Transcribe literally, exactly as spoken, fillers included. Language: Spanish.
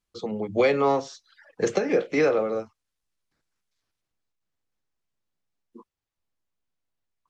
son muy buenos. Está divertida, la verdad.